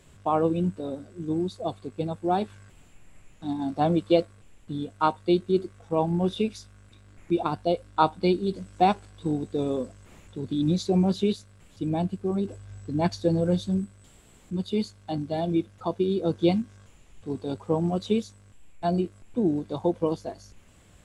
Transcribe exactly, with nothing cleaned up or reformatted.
following the rules of the gain of life. Uh, then we get the updated Chrome matrix. We update update it back to the to the initial matrix semantically, the next generation matrix, and then we copy it again to the Chrome matrix, and we do the whole process.